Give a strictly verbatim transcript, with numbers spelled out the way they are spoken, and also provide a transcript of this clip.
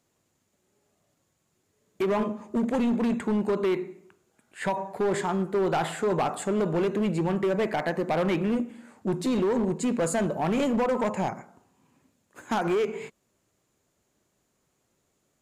এবং উপরি উপরি ঠুনকোতে সখ্য, শান্ত, দাস্য, বাৎসল্য বলে তুমি জীবনটা এভাবে কাটাতে পারো না। এগুলি উঁচি লোক, উঁচি পছন্দ, অনেক বড় কথা। আগে